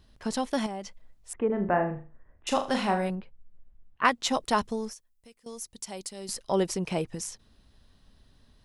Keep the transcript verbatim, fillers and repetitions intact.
Cut off the head, skin and bone. Chop the herring. Add chopped apples, pickles, potatoes, olives and capers.